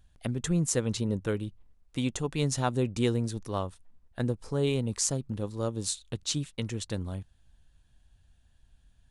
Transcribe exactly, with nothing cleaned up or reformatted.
and between seventeen and thirty, the utopians have their dealings with love, and the play and excitement of love is a chief interest in life.